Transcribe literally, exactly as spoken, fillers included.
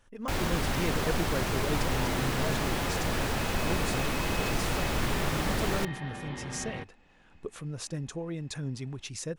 It might be noted here that every breakaway rating has been largely at this time, also because his fact, not alone from the things he said, but from the stentorian tones in which he said